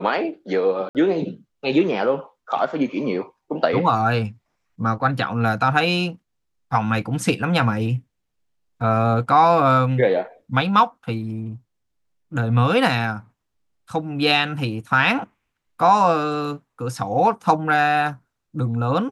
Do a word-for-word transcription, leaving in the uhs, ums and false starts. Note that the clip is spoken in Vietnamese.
máy vừa dưới ngay, ngay dưới nhà luôn, khỏi phải di chuyển nhiều, cũng tiện. Đúng rồi, mà quan trọng là tao thấy phòng này cũng xịn lắm nha mày. Ờ, có uh, Ghê vậy? máy móc thì đời mới nè, không gian thì thoáng, có uh, cửa sổ thông ra đường lớn,